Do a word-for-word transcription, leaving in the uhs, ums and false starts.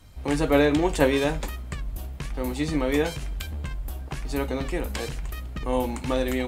Vamos a perder mucha vida. Pero muchísima vida. Eso es lo que no quiero. Oh, madre mía.